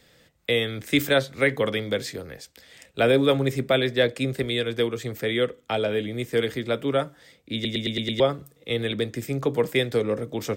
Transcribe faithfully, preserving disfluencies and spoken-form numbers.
en cifras récord de inversiones. La deuda municipal es ya quince millones de euros inferior a la del inicio de legislatura y lleva en el veinticinco por ciento de los recursos